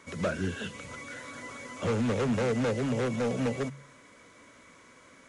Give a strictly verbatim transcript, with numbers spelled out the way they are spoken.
tebal. Om om om om om om om.